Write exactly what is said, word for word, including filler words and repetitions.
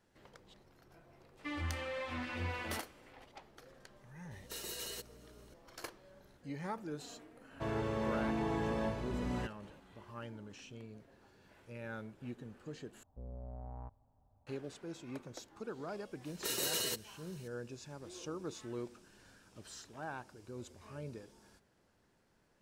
You have this bracket that you move around behind the machine, and you can push it table space, or you can put it right up against the back of the machine here and just have a service loop of slack that goes behind it.